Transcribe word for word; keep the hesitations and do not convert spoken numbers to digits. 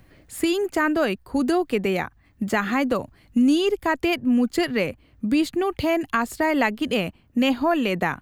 ᱥᱤᱧ ᱪᱟᱸᱫᱳᱭ ᱠᱷᱩᱫᱟᱹᱣ ᱠᱮᱫᱮᱭᱟ, ᱡᱟᱦᱟᱸᱭ ᱫᱚ ᱧᱤᱨ ᱠᱟᱛᱮᱫ ᱢᱩᱪᱟᱹᱫ ᱨᱮ ᱵᱤᱥᱱᱩ ᱴᱷᱮᱱ ᱟᱥᱨᱟᱭ ᱞᱟᱹᱜᱤᱫ ᱮ ᱱᱮᱦᱚᱨ ᱞᱮᱫᱟ ᱾